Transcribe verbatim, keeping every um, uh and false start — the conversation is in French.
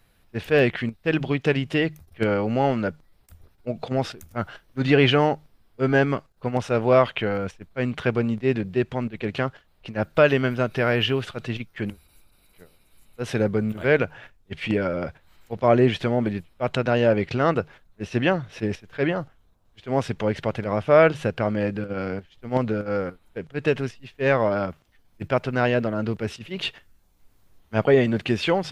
C'est fait avec une telle brutalité qu'au moins on a, on commence, enfin, nos dirigeants eux-mêmes commencent à voir que c'est pas une très bonne idée de dépendre de quelqu'un qui n'a pas les mêmes intérêts géostratégiques que nous. Donc, euh, ça, c'est la bonne Ouais. nouvelle. Et puis, euh, pour parler justement mais du partenariat avec l'Inde, mais c'est bien, c'est c'est très bien. Justement, c'est pour exporter les Rafales, ça permet de justement de euh, peut-être aussi faire euh, des partenariats dans l'Indo-Pacifique. Mais après, il y a une autre question,